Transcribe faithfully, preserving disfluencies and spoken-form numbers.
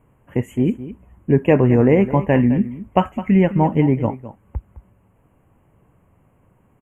précis, le cabriolet est quant à lui particulièrement élégant.